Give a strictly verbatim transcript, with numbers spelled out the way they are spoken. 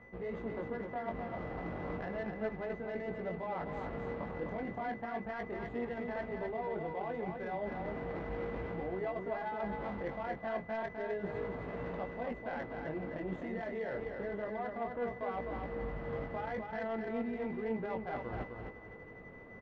For quick stop, and then placing them into the box. The twenty-five pound pack that you see them packing below is a volume fill. But we also have a five pound pack that is a place pack, and, and you see that here. Here's our Markov first crop, five pound medium green bell pepper.